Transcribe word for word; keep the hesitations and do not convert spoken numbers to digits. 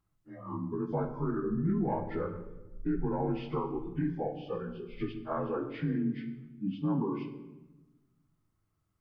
Um, but if I created a new object, it would always start with the default settings. It's just as I change these numbers,